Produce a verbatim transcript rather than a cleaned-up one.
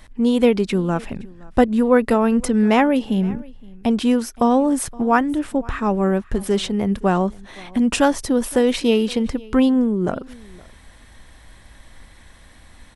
neither did you love him. But you were going to marry him and use all his wonderful power of position and wealth and trust to association to bring love.